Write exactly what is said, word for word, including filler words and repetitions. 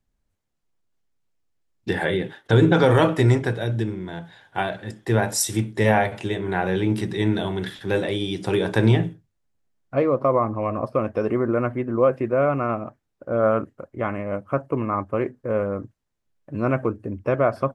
دي حقيقة. طب انت جربت ان انت تقدم ع- تبعت السي في بتاعك ل- من على لينكد ان او من خلال اي طريقة تانية؟ ايوه طبعا، هو انا اصلا التدريب اللي انا فيه دلوقتي ده انا آه يعني خدته من عن طريق آه ان انا كنت متابع صفحه